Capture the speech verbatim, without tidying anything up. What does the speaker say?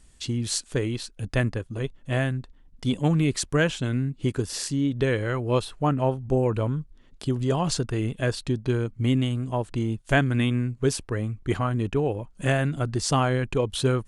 Chief's face attentively, and the only expression he could see there was one of boredom, curiosity as to the meaning of the feminine whispering behind the door, and a desire to observe